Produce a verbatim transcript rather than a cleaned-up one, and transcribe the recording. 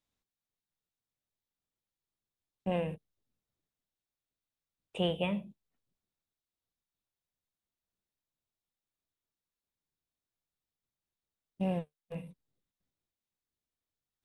हम्म। ठीक है। हम्म।